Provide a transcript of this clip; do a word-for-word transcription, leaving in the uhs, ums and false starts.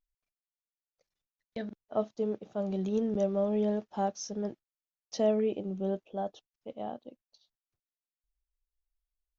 Er wurde auf dem Evangeline Memorial Park Cemetery in Ville Platte beerdigt.